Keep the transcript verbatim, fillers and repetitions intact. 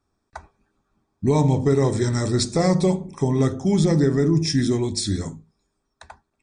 L'uomo però viene arrestato con l'accusa di aver ucciso lo zio.